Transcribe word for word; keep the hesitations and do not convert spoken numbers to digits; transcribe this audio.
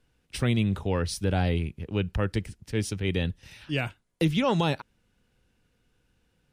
training course that I would participate in. Yeah. If you don't mind,